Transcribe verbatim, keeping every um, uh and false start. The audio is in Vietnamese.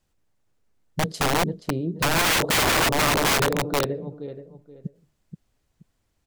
nhất trí nhất trí. À, ok ok đấy ok đấy ok đấy ok đấy.